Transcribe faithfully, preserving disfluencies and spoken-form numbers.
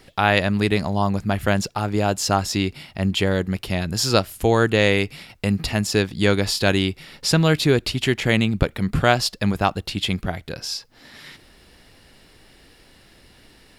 I am leading along with my friends Aviad Sassi and Jared McCann. This is a four-day intensive yoga study, similar to a teacher training, but compressed and without the teaching practice.